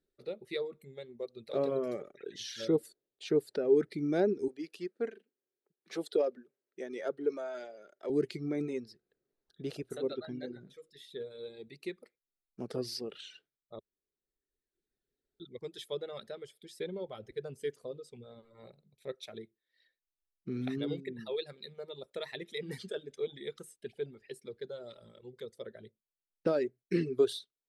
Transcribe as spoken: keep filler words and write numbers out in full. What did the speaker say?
ده وفي وركينج مان برضه انت قلت ان انت اه اتفرجت عليه شفت شفت وركينج مان وبي كيبر، شفته قبله يعني قبل ما وركينج مان ينزل. بي كيبر تصدق برضه بقى كان ان انا ما جامد. شفتش بي كيبر، ما تهزرش. ما كنتش فاضي انا وقتها، ما شفتوش سينما، وبعد كده نسيت خالص وما ما اتفرجتش عليه. احنا ممكن مم. نحولها من ان انا اللي اقترح عليك لان انت اللي تقول لي ايه قصة الفيلم، بحيث لو كده ممكن اتفرج عليه. طيب بص